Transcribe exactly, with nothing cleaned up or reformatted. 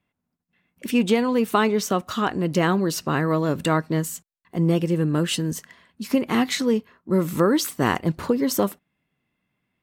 If you generally find yourself caught in a downward spiral of darkness and negative emotions, you can actually reverse that and pull yourself